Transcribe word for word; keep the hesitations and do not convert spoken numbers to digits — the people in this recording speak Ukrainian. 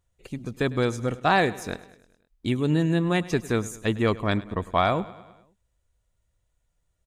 які до тебе звертаються, і вони не мечаться з Ideal Client Profile,